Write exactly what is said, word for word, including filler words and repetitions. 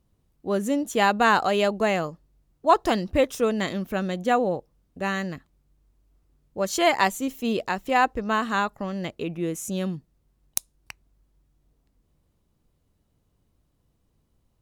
wɔ Zintiaba a ɔyɛ Goil. Wɔtɔn petro na mframagya wɔ Ghana. Wɔhyɛɛ ase fii afe apem ahaakron na aduosia mu.